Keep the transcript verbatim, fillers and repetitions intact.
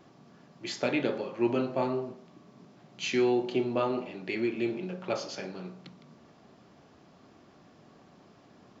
We studied about Ruben Pang Cheo Kim Ban and David Lim in The class assignment